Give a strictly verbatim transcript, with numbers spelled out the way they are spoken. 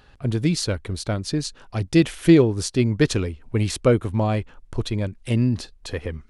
Under these circumstances, I did feel the sting bitterly when he spoke of my putting an end to him.